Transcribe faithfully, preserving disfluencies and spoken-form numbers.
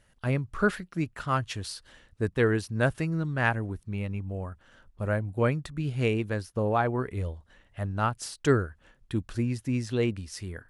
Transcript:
I am perfectly conscious that there is nothing the matter with me anymore, but I am going to behave as though I were ill, and not stir, to please these ladies here.